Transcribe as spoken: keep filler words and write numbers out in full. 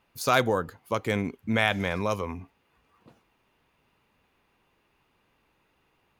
Cyborg, fucking madman, love him.